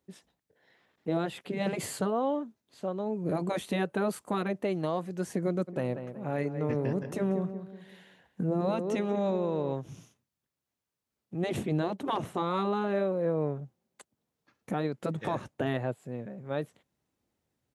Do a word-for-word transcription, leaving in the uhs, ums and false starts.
Eu acho que ele só, só não. Eu gostei até os quarenta e nove do segundo tempo. Aí no último. No último. Enfim, na última fala eu, eu caiu tudo por terra, assim, velho. Mas